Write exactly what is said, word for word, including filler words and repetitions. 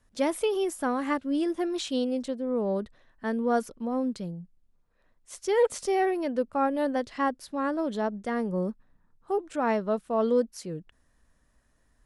Jesse, he saw, had wheeled the machine into the road and was mounting. Still staring at the corner that had swallowed up Dangle, Hoopdriver followed suit.